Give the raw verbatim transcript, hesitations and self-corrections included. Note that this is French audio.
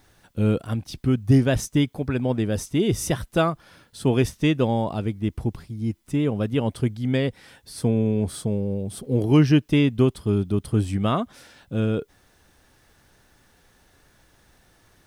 euh, un petit peu dévastés, complètement dévastés. Et certains sont restés dans, avec des propriétés, on va dire, entre guillemets, sont, sont, sont, ont rejeté d'autres, d'autres humains. Euh,